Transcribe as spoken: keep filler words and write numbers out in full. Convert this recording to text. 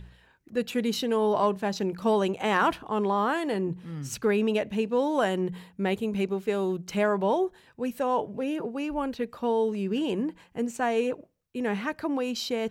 the traditional old-fashioned calling out online and mm. screaming at people and making people feel terrible. We thought we we want to call you in and say, you know, how can we share